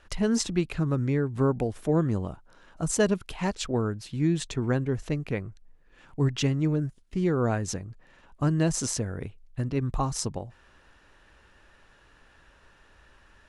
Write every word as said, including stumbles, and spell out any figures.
tends to become a mere verbal formula, a set of catchwords used to render thinking, or genuine theorizing, unnecessary and impossible.